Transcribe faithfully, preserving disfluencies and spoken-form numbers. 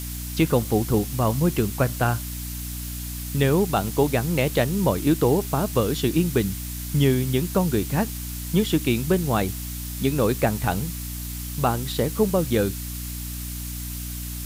chứ không phụ thuộc vào môi trường quanh ta. Nếu bạn cố gắng né tránh mọi yếu tố phá vỡ sự yên bình, như những con người khác, những sự kiện bên ngoài, những nỗi căng thẳng, bạn sẽ không bao giờ